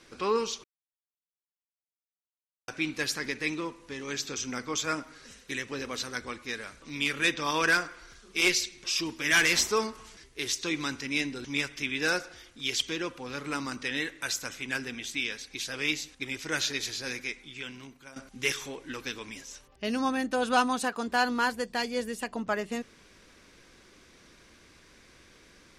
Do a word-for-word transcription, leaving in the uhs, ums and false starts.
a todos. La pinta esta que tengo, pero esto es una cosa que le puede pasar a cualquiera. Mi reto ahora es superar esto. Estoy manteniendo mi actividad y espero poderla mantener hasta el final de mis días. Y sabéis que mi frase es esa de que yo nunca dejo lo que comienzo. En un momento os vamos a contar más detalles de esa comparecencia.